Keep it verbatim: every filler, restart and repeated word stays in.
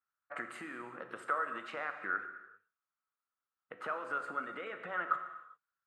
chapter two, at the start of the chapter, it tells us when the day of Pentecost